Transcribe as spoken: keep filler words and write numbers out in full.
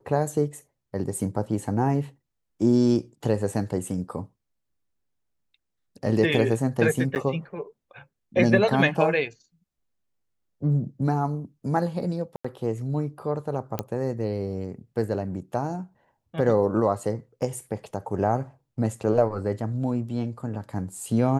Classics, el de Sympathy is a Knife y trescientos sesenta y cinco. El de Sí, trescientos sesenta y cinco trescientos sesenta y cinco me es de los encanta. mejores. Mm, Me da mal genio porque es muy corta la parte de, de, pues de la invitada, Ajá. pero lo hace espectacular. Mezcla la voz de ella muy bien con la canción.